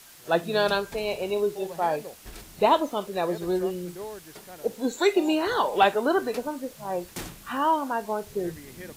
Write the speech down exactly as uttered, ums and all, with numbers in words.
Like, you know what I'm saying? And it was just like, that was something that was really, it was freaking me out, like a little bit, because I'm just like, how am I going to